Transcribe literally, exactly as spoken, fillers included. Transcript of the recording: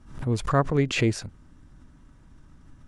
I was properly chastened.